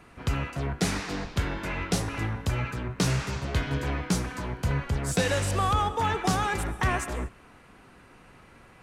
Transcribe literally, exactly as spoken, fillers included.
Said a small boy once asked him,